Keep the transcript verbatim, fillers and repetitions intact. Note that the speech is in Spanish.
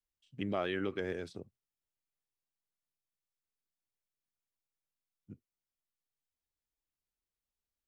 invadir lo que es eso.